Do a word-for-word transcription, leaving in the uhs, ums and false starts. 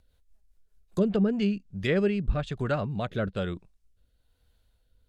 కొంతమంది దేవరీ భాష కూడా మాట్లాడుతారు.